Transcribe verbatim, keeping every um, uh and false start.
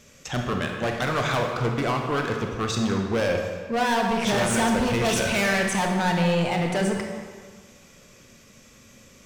temperament. Like, I don't know how it could be awkward if the person you're with. Well, because some people's parents have money and it doesn't